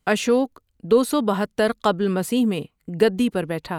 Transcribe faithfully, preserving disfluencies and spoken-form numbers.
اشوک دو سو بہتر قبل مسیح میں گدی پر بیٹھا ۔